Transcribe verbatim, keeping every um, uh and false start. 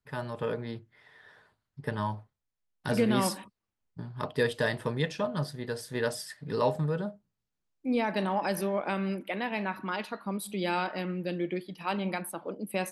kann oder irgendwie, genau. Also wie Genau. ist, habt ihr euch da informiert schon, also wie das, wie das laufen würde? Ja, genau. Also ähm, generell nach Malta kommst du ja, ähm, wenn du durch Italien ganz nach unten fährst,